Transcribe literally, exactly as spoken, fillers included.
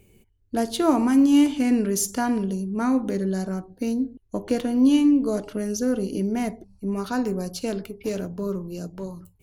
Laco ma nyinge Henry Stanley ma obedo larot piny oketo nying Got Rwenzori i map i mwaka alip acel ki pyera aboro wiye aboro.